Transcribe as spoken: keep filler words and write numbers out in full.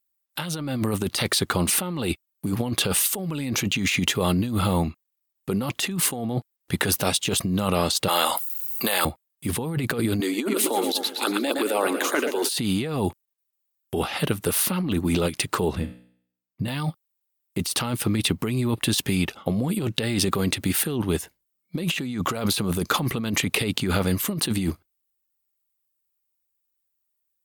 As a member of the Texicon family, we want to formally introduce you to our new home, but not too formal because that's just not our style. Now, you've already got your new uniforms and met with our incredible C E O, or head of the family we like to call him. Now, it's time for me to bring you up to speed on what your days are going to be filled with. Make sure you grab some of the complimentary cake you have in front of you.